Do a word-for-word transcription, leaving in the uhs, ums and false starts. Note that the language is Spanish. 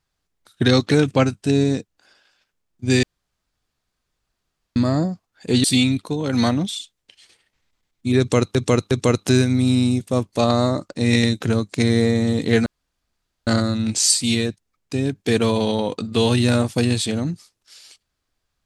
Creo que de parte de mamá, ellos cinco hermanos, y de parte, parte, parte de mi papá, eh, creo que eran siete, pero dos ya fallecieron.